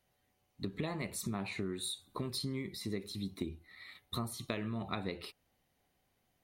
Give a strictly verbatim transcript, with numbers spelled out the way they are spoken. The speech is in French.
The Planet Smashers continue ses activités, principalement avec